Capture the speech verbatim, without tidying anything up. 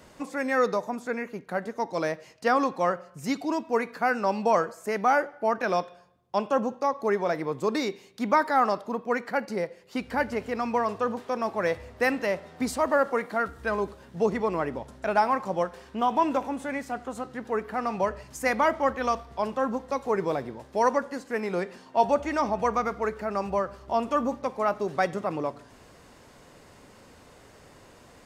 শ্ৰেণী আৰু দশম শ্ৰেণীৰ শিক্ষাৰ্থীসকলে তেওঁলোকৰ যিকোনো পৰীক্ষাৰ নম্বৰ সেবাৰ পৰ্টেলত অন্তৰ্ভুক্ত কৰিব লাগিব যদি কিবা কাৰণত কোনো পৰীক্ষাৰ্থীয়ে শিক্ষাৰ্থীয়ে সেই নম্বৰ অন্তৰ্ভুক্ত নকৰে তেন্তে পিছৰবাৰৰ পৰীক্ষাৰ তেওঁলোক বহিব নোৱাৰিব এটা ডাঙৰ খবৰ নৱম দশম শ্ৰেণীৰ ছাত্ৰ ছাত্ৰীৰ পৰীক্ষাৰ নম্বৰ সেবাৰ পৰ্টেলত অন্তৰ্ভুক্ত কৰিব লাগিব পৰৱৰ্তী শ্ৰেণীলৈ অৱতীৰ্ণ হ'বৰ বাবে পৰীক্ষাৰ নম্বৰ অন্তৰ্ভুক্ত কৰাটো বাধ্যতামূলক